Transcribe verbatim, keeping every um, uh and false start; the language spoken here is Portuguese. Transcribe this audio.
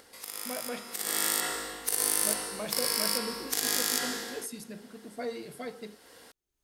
Mas, mas, mas, mas, mas também precisa praticar muito exercício, né? Porque tu faz, faz tempo